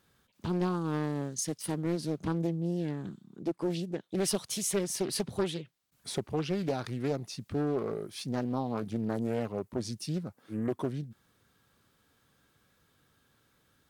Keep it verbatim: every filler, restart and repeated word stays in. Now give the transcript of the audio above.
pendant euh, cette fameuse pandémie euh, de Covid. Il est sorti ce, ce, ce projet. Ce projet, il est arrivé un petit peu, euh, finalement, euh, d'une manière euh, positive. Le Covid